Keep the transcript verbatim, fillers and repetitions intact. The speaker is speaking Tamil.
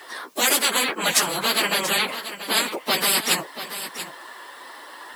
படகுகள் மற்றும் உபகரணங்கள் பந்தயத்தின்